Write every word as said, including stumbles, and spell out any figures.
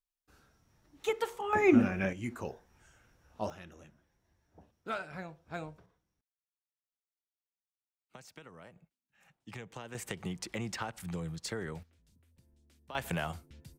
Get the phone! No, no, you call. I'll handle him. Uh, hang on, hang on. Much better, right? You can apply this technique to any type of annoying material. Bye for now.